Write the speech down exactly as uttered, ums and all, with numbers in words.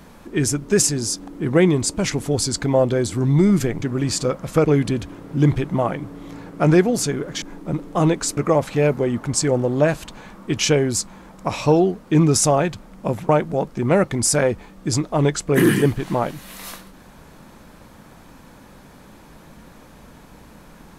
is that this is Iranian Special Forces commandos removing, they released a, a furloaded limpet mine. And they've also actually an unexploded graph here where you can see on the left it shows a hole in the side of right what the Americans say is an unexploded limpet mine.